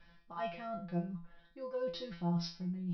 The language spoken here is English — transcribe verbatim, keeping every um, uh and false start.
I can't go. You'll go too fast for me.